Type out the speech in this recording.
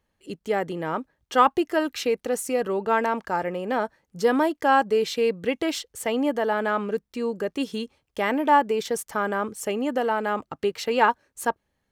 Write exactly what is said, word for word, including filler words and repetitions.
इत्यादीनां ट्रापिकल् क्षेत्रस्य रोगाणां कारणेन जमैका देशे ब्रिटिश् सैन्यदलानां मृत्यु गतिः क्यानडा देशस्थानां सैन्यदलानाम् अपेक्षया सप्त